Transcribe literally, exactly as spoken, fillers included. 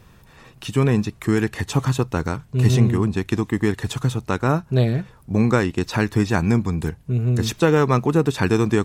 기존에 이제 교회를 개척하셨다가 음. 개신교 이제 기독교 교회를 개척하셨다가 네. 뭔가 이게 잘 되지 않는 분들, 그러니까 십자가만 꽂아도 잘 되던 데